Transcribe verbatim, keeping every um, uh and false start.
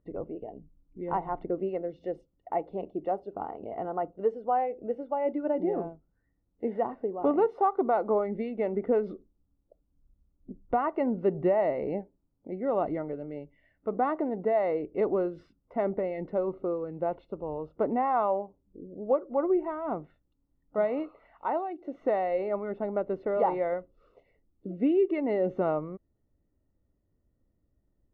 to go vegan. Yeah. I have to go vegan. There's just, I can't keep justifying it. And I'm like, this is why, this is why I do what I do. Yeah. Exactly why. Well, let's talk about going vegan, because back in the day, you're a lot younger than me, but back in the day, it was tempeh and tofu and vegetables. But now, what what do we have, right? I like to say, and we were talking about this earlier, yes. veganism